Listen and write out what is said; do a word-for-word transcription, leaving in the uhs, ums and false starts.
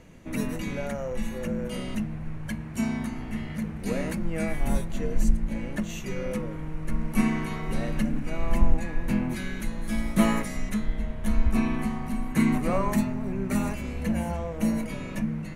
living lover. When your heart just ain't sure, let her know. Growing by the hour,